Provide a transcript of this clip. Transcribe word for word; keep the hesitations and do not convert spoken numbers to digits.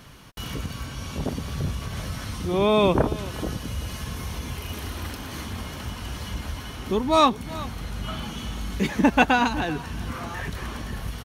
Oh. Turbo.